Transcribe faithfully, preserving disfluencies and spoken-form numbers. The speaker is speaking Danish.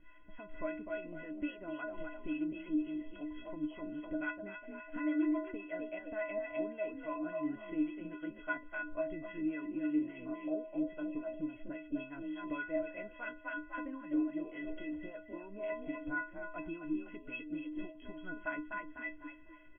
som Folketinget havde bedt om at tage stilling til Instrukskommissionens beretning, har nemlig vurderet, at der er grundlag for at nedsætte en rigsret om den tidligere udlændinge- og integrationsminister Inger Støjbergs ansvar for den ulovlige adskillelse af unge asylpar, og det er jo helt tilbage i to tusind og seksten.